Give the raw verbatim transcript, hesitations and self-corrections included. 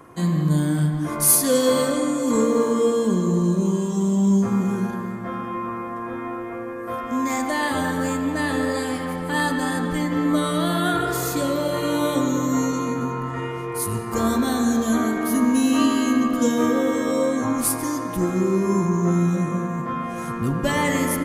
Nobody's